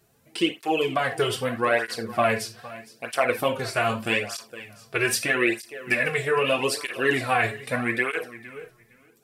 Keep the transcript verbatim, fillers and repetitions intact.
keep pulling back those Wind Riders in fights and try to focus down things. But it's scary. The enemy hero levels get really high. Can we do it?